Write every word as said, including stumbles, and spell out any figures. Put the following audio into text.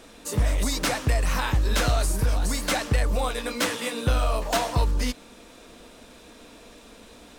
We got that hot lust, we got that one in a million love. All of the